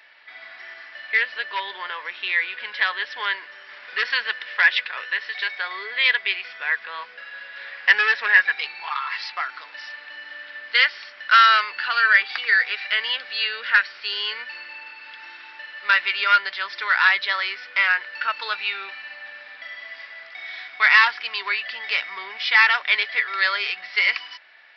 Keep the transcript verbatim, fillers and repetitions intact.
Here's the gold one over here. You can tell this one, this is a fresh coat. This is just a little bitty sparkle. And then this one has a big, wow, sparkles. This um, color right here, if any of you have seen my video on the Jill Stewart eye jellies, and a couple of you were asking me where you can get moon shadow and if it really exists.